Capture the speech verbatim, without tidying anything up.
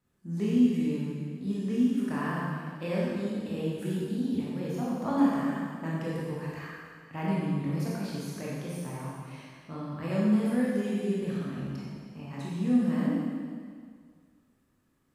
leaving. 이 leave가 L-E-A-V-E라고 해서 떠나다, 남겨두고 가다 라는 의미로 해석하실 수가 있겠어요. 어, I'll never leave you behind. 네, 아주 유용한